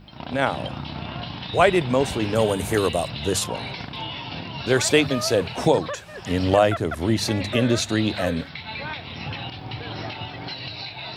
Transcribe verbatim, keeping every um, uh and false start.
Now, why did mostly no one hear about this one? Their statement said, quote, in light of recent industry and